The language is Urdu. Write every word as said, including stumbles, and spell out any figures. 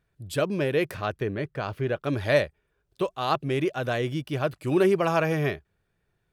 جب میرے کھاتے میں کافی رقم ہے تو آپ میری ادائیگی کی حد کیوں نہیں بڑھا رہے ہیں؟